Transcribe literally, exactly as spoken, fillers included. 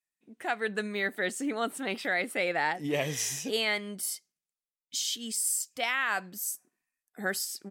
covered the mirror first, so he wants to make sure I say that. Yes. And she stabs her